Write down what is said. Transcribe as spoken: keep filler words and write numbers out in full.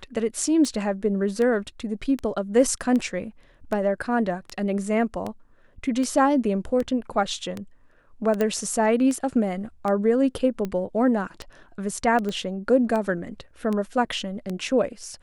fact that it seems to have been reserved to the people of this country, by their conduct and example, to decide the important question, whether societies of men are really capable or not of establishing good government from reflection and choice,